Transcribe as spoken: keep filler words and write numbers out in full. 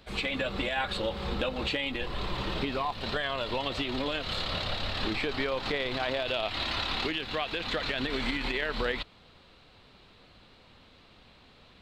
Chained up the axle, double chained it. He's off the ground. As long as he limps, we should be okay. I had, uh, we just brought this truck down. I think we could use the air brake.